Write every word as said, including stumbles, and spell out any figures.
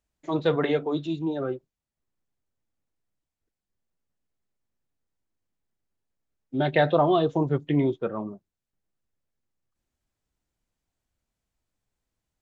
उनसे बढ़िया कोई चीज नहीं है भाई। मैं कह तो रहा हूँ आईफोन फिफ्टीन यूज कर रहा हूँ मैं।